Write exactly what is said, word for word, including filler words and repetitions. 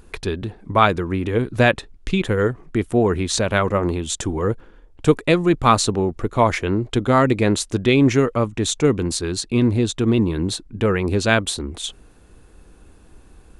expected by the reader that Peter, before he set out on his tour, took every possible precaution to guard against the danger of disturbances in his dominions during his absence.